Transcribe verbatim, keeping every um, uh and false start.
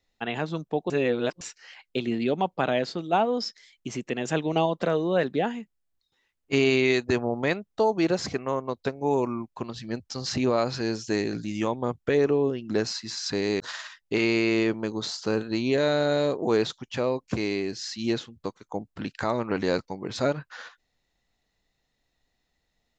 manejas un poco de el idioma para esos lados y si tenés alguna otra duda del viaje. Eh, de momento, vieras que no, no tengo el conocimiento en sí bases del idioma, pero inglés sí sé. Eh, me gustaría, o he escuchado que sí es un toque complicado en realidad conversar.